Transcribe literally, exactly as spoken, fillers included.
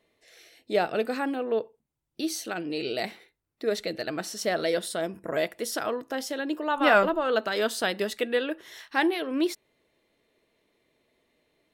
Ja oliko hän ollut Islannille työskentelemässä siellä jossain projektissa ollut, tai siellä niin kuin lava- lavoilla tai jossain työskennellyt. Hän ei ollut missään